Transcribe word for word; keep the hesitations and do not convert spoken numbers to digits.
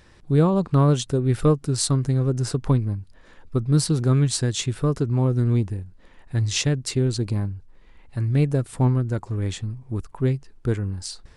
We all acknowledged that we felt this something of a disappointment, but Missus Gummidge said she felt it more than we did, and shed tears again, and made that former declaration with great bitterness.